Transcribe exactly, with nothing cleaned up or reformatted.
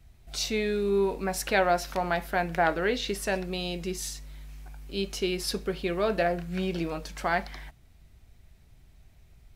two mascaras from my friend Valerie. She sent me this E T Superhero that I really want to try.